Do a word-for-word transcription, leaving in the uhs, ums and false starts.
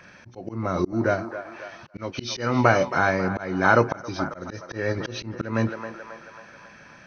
un poco inmadura, no quisieron ba- ba- bailar o participar de este evento, simplemente